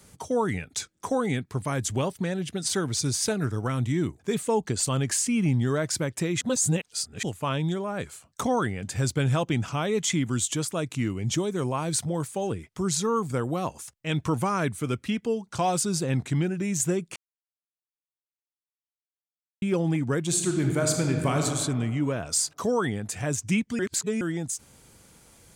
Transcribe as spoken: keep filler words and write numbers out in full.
Corient. Corient provides wealth management services centered around you. They focus on exceeding your expectations, simplifying your life. Corient has been helping high achievers just like you enjoy their lives more fully, preserve their wealth, and provide for the people, causes, and communities they care. The only registered investment advisors in the U S, Corient has deeply experienced